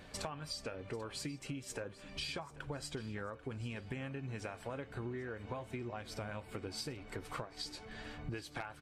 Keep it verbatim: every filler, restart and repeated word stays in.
Thomas Studd, or C T Studd, shocked Western Europe when he abandoned his athletic career and wealthy lifestyle for the sake of Christ. This path